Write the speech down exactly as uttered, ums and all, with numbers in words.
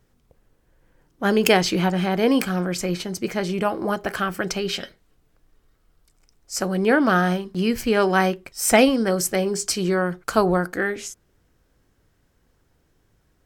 Let me guess, you haven't had any conversations because you don't want the confrontation. So in your mind, you feel like saying those things to your coworkers